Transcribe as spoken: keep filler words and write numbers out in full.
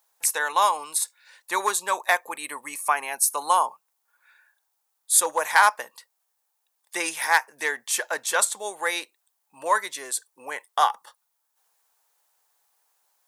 their loans, there was no equity to refinance the loan. So what happened? They had their adjustable rate mortgages went up.